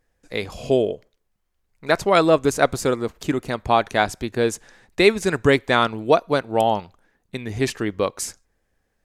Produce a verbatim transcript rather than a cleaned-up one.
a whole. And that's why I love this episode of the Keto Camp podcast, because David's going to break down what went wrong in the history books.